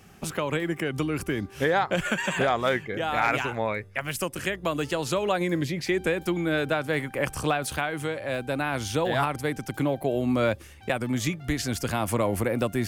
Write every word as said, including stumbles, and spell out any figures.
Pascal Redeke de lucht in. Ja, ja leuk hè. Ja, ja, dat is ja. toch mooi. Ja, maar is dat te gek man, dat je al zo lang in de muziek zit. Hè? Toen uh, daadwerkelijk echt geluid schuiven. Uh, daarna zo ja. hard weten te knokken om uh, ja, de muziekbusiness te gaan veroveren. En dat is